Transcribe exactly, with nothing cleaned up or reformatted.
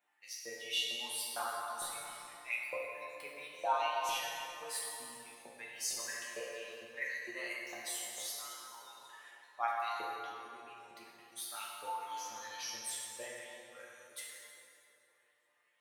Dispiacisce tanto sì. Ecco, che mi dai in questo video bellissimo perché è per diretta e sono stanco, a parte che ho due minuti più stanco per stare nel senso bene.